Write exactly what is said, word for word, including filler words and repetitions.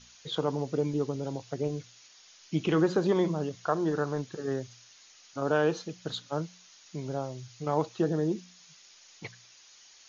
Eso lo hemos aprendido cuando éramos pequeños. Y creo que ese ha sido mi mayor cambio realmente. Ahora es personal, un gran, una hostia que me di.